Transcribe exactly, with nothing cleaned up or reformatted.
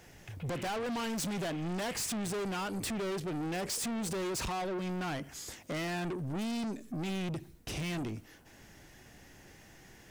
But that reminds me that next Tuesday, not in two days, but next Tuesday is Halloween night. And we need candy.